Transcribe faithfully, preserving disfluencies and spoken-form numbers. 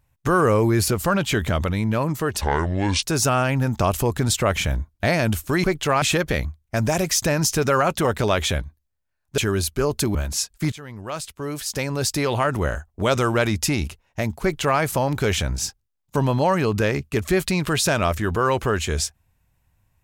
Burrow is a furniture company known for timeless design and thoughtful construction, and free quick-dry shipping, and that extends to their outdoor collection. The furniture is built to win, featuring rust-proof stainless steel hardware, weather-ready teak, and quick-dry foam cushions. For Memorial Day, get fifteen percent off your Burrow purchase